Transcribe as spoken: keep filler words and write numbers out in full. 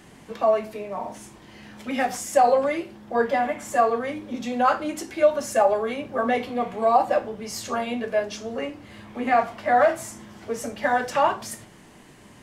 polyphenols. We have celery, organic celery. You do not need to peel the celery. We're making a broth that will be strained eventually. We have carrots with some carrot tops.